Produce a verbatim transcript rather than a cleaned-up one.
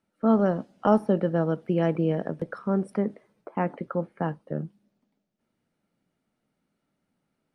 Fuller also developed the idea of the constant tactical factor.